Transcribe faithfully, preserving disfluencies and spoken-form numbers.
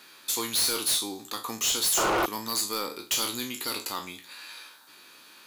w swoim sercu taką przestrzeń, którą nazwę czarnymi kartami.